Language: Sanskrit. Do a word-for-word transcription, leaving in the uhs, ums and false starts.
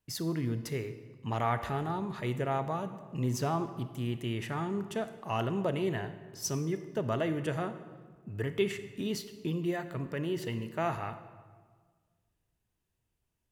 इसूरुयुद्धे मराठानां हैदराबाद्, निज़ाम् इत्येतेषां च आलम्बनेन संयुक्तबलयुजः ब्रिटिश् ईस्ट् इण्डिया कम्पनी सैनिकाः